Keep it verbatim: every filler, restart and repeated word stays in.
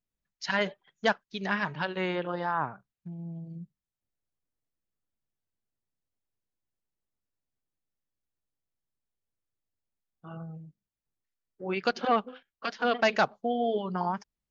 ใช่อยากกินอาหารทะเลเลยอ่ะอืมเอออุ้ยก็เธอก็เธอไปกับผู้เนาะ